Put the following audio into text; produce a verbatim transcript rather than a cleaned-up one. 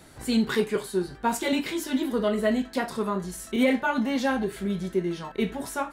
C'est une précurseuse, parce qu'elle écrit ce livre dans les années quatre-vingt-dix, et elle parle déjà de fluidité des genres. Et pour ça,